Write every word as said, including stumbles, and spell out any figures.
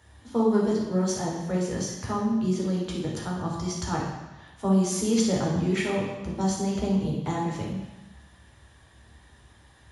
For vivid words and phrases come easily to the tongue of this type, for he sees the unusual, the fascinating in everything.